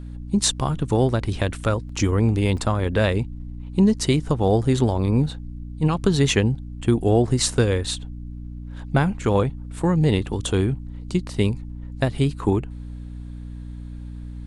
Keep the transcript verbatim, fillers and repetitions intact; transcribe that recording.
in spite of all that he had felt during the entire day, in the teeth of all his longings, in opposition to all his thirst. Mountjoy, for a minute or two, did think that he could